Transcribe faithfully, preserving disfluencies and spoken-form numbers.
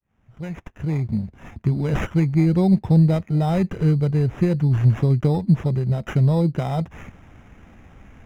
Recht kriegen. Die U S-Regierung hundert Leid über die viertausend Soldaten von der Nationalgarde